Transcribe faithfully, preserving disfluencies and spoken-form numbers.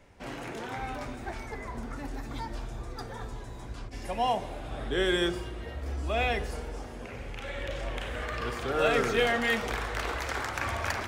Come on. There it is. Legs. Yes, sir. Legs, Jeremy.